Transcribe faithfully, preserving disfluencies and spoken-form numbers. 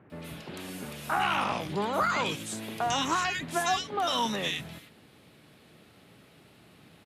Oh, gross! A heartfelt moment!